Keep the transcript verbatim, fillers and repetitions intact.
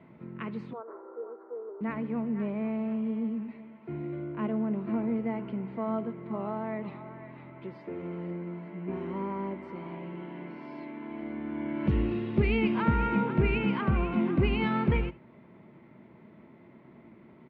I just want to feel screaming out your name. I don't want a heart that can fall apart. Just live my days. We are, we are, we are the